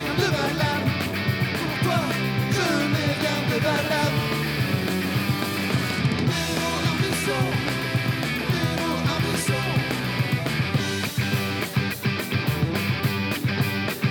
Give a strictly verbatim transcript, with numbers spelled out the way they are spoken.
viens de Valhalla. Pour toi, je n'ai rien de valable. Zéro ambition, zéro ambition.